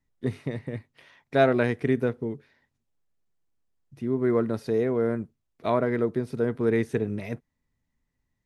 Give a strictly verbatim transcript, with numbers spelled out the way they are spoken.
Claro, las escritas, pues, tipo, pero igual no sé, weón. Ahora que lo pienso también podría ser en net.